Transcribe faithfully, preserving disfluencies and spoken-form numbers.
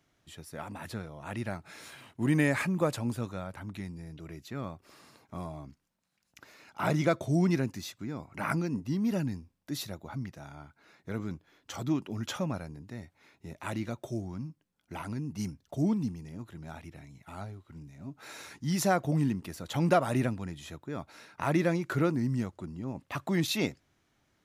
주셨어요. 아, 맞아요. 아리랑. 우리네 한과 정서가 담겨있는 노래죠. 어, 아리가 고운이란 뜻이고요. 랑은 님이라는 뜻이라고 합니다. 여러분, 저도 오늘 처음 알았는데, 예, 아리가 고운, 랑은 님, 고운님이네요. 그러면 아리랑이. 아유, 그렇네요. 이사공일 님께서 정답 아리랑 보내주셨고요. 아리랑이 그런 의미였군요. 박구윤 씨,